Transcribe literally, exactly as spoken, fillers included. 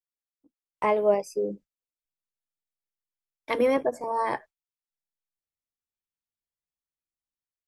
algo así. A mí me pasaba,